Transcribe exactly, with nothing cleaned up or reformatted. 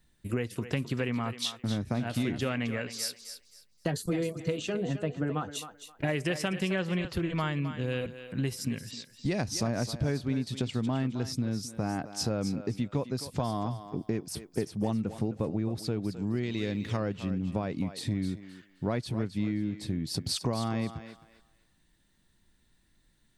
Grateful. Thank you very much no, thank uh, you. for joining us. Thanks for your invitation, and thank you very much. Guys, there's something else we need to remind uh, listeners. Yes, I, I suppose we need to just remind listeners that um, if you've got this far, it's, it's wonderful, but we also would really encourage and invite you to write a review, to subscribe,